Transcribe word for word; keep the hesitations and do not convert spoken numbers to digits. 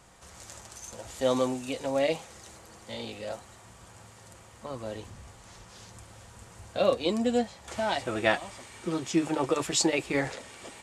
I'll film him getting away. There you go. Oh, buddy. Oh, into the tie. So we got awesome. A little juvenile gopher snake here.